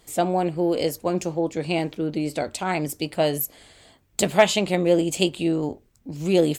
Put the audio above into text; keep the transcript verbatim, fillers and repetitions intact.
someone who is going to hold your hand through these dark times, because depression can really take you really